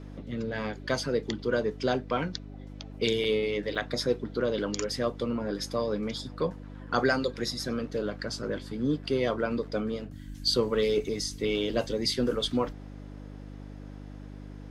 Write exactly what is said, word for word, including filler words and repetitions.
en la Casa de Cultura de Tlalpan, eh, de la Casa de Cultura de la Universidad Autónoma del Estado de México, hablando precisamente de la Casa de Alfeñique, hablando también sobre este, la tradición de los muertos